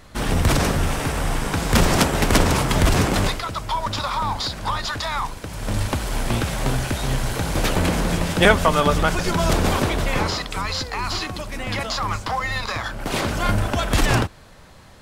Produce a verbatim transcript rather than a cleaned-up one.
They got the power to the house. Lines are down. Yeah, from the left. Acid, guys, acid. Get some and pour it in there.